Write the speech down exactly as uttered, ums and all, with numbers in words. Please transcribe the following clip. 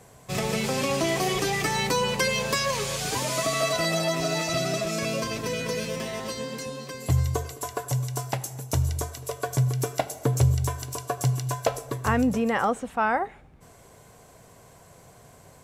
I'm Dina El Safar.